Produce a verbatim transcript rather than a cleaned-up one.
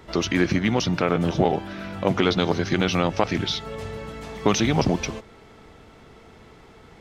y decidimos entrar en el juego, aunque las negociaciones no eran fáciles. Conseguimos mucho.